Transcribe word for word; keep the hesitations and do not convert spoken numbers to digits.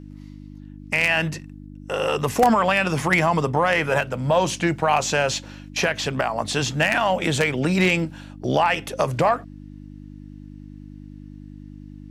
And uh, the former land of the free, home of the brave that had the most due process checks and balances now is a leading light of dark.